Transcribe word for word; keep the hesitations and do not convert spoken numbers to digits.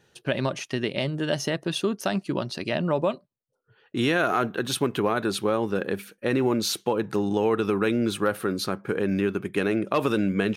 It's pretty much to the end of this episode. Thank you once again, Robert. Yeah, I, I just want to add as well that if anyone spotted the Lord of the Rings reference I put in near the beginning, other than mentioning